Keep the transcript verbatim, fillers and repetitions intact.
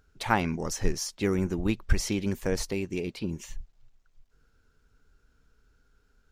time was his during the week preceding Thursday the eighteenth?